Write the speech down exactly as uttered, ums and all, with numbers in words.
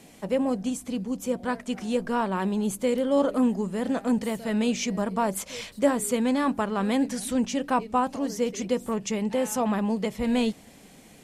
Avem o distribuție practic egală a ministerelor în guvern între femei și bărbați. De asemenea, în Parlament sunt circa patruzeci de procente sau mai mult de femei.